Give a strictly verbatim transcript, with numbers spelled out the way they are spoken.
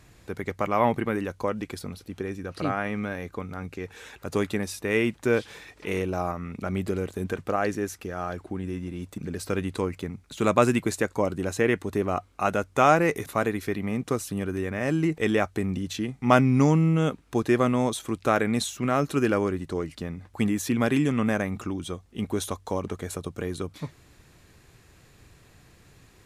perché parlavamo prima degli accordi che sono stati presi da Prime sì. e con anche la Tolkien Estate e la, la Middle Earth Enterprises che ha alcuni dei diritti delle storie di Tolkien. Sulla base di questi accordi la serie poteva adattare e fare riferimento al Signore degli Anelli e le appendici, ma non potevano sfruttare nessun altro dei lavori di Tolkien, quindi il Silmarillion non era incluso in questo accordo che è stato preso. Oh.